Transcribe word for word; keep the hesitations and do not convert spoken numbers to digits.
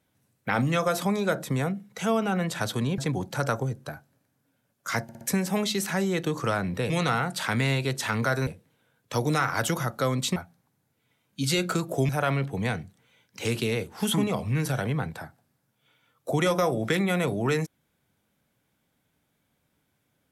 남녀가 성이 같으면 태어나는 자손이 못하다고 했다. 같은 성씨 사이에도 그러한데 부모나 자매에게 장가든 더구나 아주 가까운 친구, 이제 그 고 사람을 보면 대개 후손이 없는 사람이 많다. 고려가 오백 년의 오랜